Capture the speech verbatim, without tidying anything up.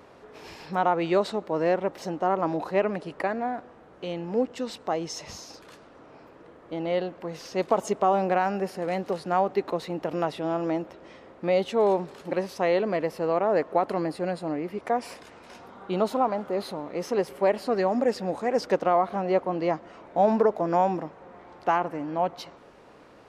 Maravilloso poder representar a la mujer mexicana en muchos países. En él pues he participado en grandes eventos náuticos internacionalmente. Me he hecho, gracias a él, merecedora de cuatro menciones honoríficas. Y no solamente eso, es el esfuerzo de hombres y mujeres que trabajan día con día, hombro con hombro, tarde, noche,